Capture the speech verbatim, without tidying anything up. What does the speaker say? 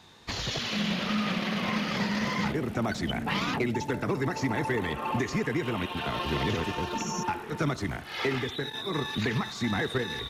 Alerta Máxima. El despertador de Máxima F M. De siete a diez de la mañana. Alerta Máxima. El despertador de Máxima F M.